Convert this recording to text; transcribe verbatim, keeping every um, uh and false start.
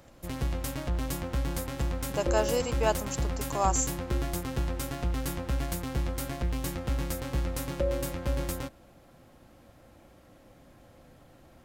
Докажи ребятам, что ты класс.